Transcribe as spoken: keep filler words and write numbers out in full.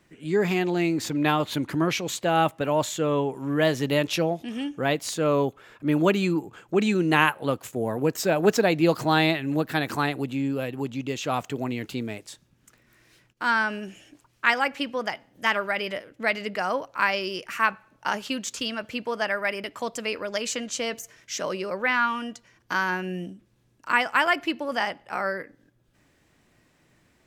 You're handling some now some commercial stuff, but also residential, mm-hmm. right? So, I mean, what do you what do you not look for? What's uh, what's an ideal client, and what kind of client would you uh, would you dish off to one of your teammates? Um, I like people that, that are ready to ready to go. I have a huge team of people that are ready to cultivate relationships, show you around. Um, I I like people that are